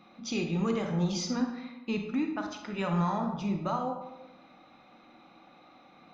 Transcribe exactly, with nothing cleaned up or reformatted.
Du modernisme et plus particulièrement du bao.